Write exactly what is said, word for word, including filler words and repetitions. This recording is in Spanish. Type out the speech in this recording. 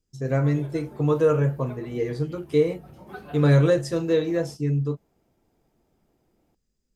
Sinceramente, ¿cómo te lo respondería? Yo siento que mi mayor lección de vida siento